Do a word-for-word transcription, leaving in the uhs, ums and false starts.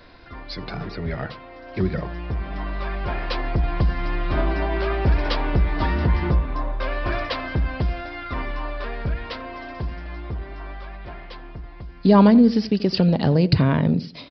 sometimes than we are. Here we go. Y'all, my news this week is from the L A Times.